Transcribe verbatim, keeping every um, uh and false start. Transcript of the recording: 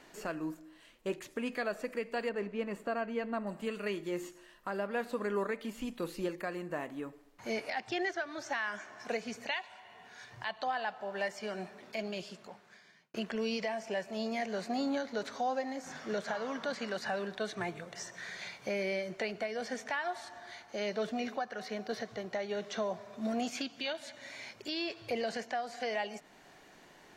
Salud. Explica la secretaria del Bienestar, Ariadna Montiel Reyes, al hablar sobre los requisitos y el calendario. Eh, ¿A quiénes vamos a registrar? A toda la población en México, incluidas las niñas, los niños, los jóvenes, los adultos y los adultos mayores. Eh, en treinta y dos estados, eh, dos mil cuatrocientos setenta y ocho municipios y en los estados federales.